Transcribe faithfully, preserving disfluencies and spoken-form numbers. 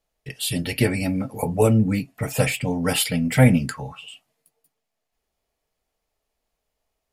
It's into giving him a one-week professional wrestling training course.